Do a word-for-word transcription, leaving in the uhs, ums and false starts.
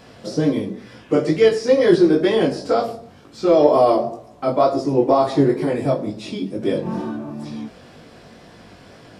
singing. But to get singers in the band is tough, so uh, I bought this little box here to kind of help me cheat a bit.